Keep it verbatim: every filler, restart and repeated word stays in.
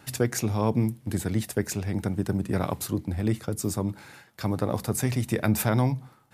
Lichtwechsel haben und dieser Lichtwechsel hängt dann wieder mit ihrer absoluten Helligkeit zusammen, kann man dann auch tatsächlich die Entfernung